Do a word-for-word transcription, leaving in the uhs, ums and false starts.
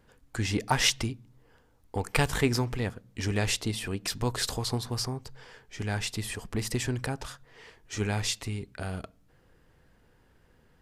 que j'ai acheté en quatre exemplaires. Je l'ai acheté sur Xbox trois cent soixante, je l'ai acheté sur PlayStation quatre, je l'ai acheté euh,